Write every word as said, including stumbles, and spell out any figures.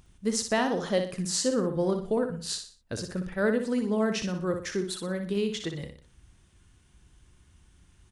This battle had considerable importance, as a comparatively large number of troops were engaged in it.